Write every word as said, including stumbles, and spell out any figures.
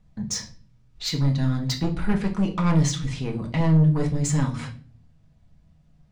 She went on, to be perfectly honest with you and with myself.